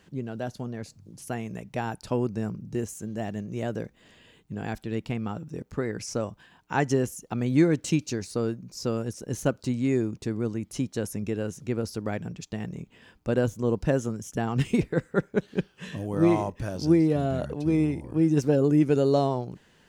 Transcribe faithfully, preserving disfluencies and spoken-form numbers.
you know, that's when they're saying that God told them this and that and the other, you know, after they came out of their prayers. So I just, I mean, you're a teacher, so so it's it's up to you to really teach us and get us give us the right understanding. But us little peasants down here, oh, we're we, all peasants. We uh we Lord. we just better leave it alone.